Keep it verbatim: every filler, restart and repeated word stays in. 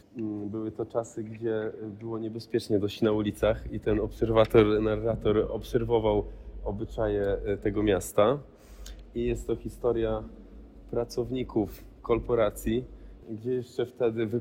Były to czasy, gdzie było niebezpiecznie dość na ulicach i ten obserwator, narrator obserwował obyczaje tego miasta. I jest to historia pracowników korporacji, gdzie jeszcze wtedy